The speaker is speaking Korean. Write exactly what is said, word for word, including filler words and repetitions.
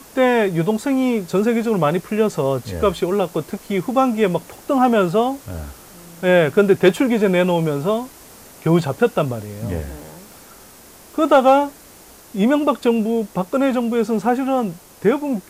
그때 유동성이 전 세계적으로 많이 풀려서 집값이 예. 올랐고 특히 후반기에 막 폭등하면서 예. 예, 근데 대출 규제 내놓으면서 겨우 잡혔단 말이에요. 예. 그러다가 이명박 정부, 박근혜 정부에서는 사실은 대부분